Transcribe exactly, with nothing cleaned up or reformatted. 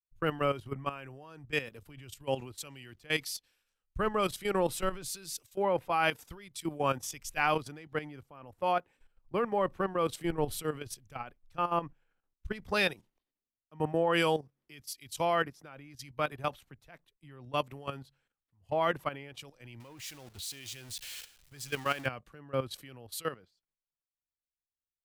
Primrose would mind one bit if we just rolled with some of your takes. Primrose Funeral Services, four oh five, three two one, six thousand. They bring you the final thought. Learn more at primrose funeral service dot com. Pre-planning a memorial, it's, it's hard, it's not easy, but it helps protect your loved ones from hard financial and emotional decisions. Visit them right now at Primrose Funeral Service.